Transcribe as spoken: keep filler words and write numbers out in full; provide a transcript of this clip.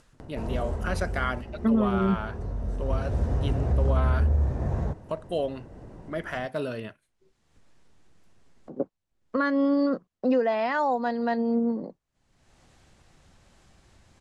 อย่างเดียวข้าราชการตัวตัวอินตัวคดโกงไม่แพ้กันเลยเนี่ยมันอยู่แล้วมันมัน